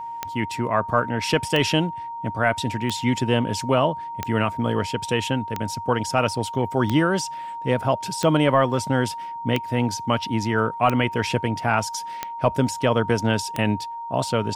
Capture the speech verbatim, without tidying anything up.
Thank you to our partner, ShipStation, and perhaps introduce you to them as well. If you are not familiar with ShipStation, they've been supporting Side Hustle School for years. They have helped so many of our listeners make things much easier, automate their shipping tasks, help them scale their business, and also this